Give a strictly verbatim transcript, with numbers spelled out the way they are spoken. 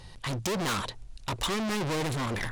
I did not, upon my word of honor.